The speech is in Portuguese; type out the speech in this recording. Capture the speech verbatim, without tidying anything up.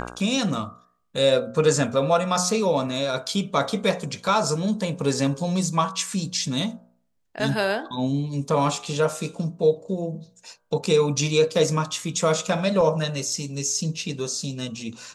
pequena, é, por exemplo, eu moro em Maceió, né? Aqui, aqui perto de casa não tem, por exemplo, uma Smart Fit, né? Aham. Então, então acho que já fica um pouco, porque eu diria que a Smart Fit eu acho que é a melhor, né? Nesse, nesse sentido, assim, né?